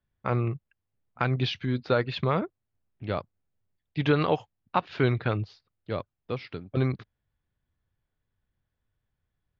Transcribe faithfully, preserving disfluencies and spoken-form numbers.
an, angespült, sag ich mal, Ja, die du dann auch abfüllen kannst. ja, das stimmt. Von dem,